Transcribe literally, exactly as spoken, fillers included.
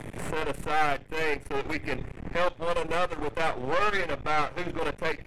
set aside things so that we can help one another without worrying about who's going to take